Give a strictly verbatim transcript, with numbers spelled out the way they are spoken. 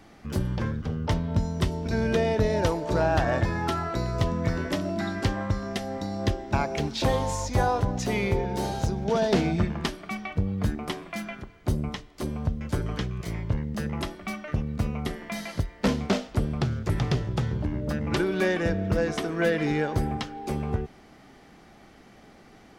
Blue lady, don't cry. I can chase your tears away. Blue lady plays the radio.